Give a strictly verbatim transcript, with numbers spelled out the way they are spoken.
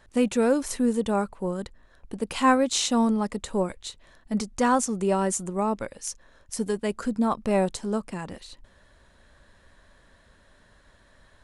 They drove through the dark wood, but the carriage shone like a torch, and it dazzled the eyes of the robbers, so that they could not bear to look at it.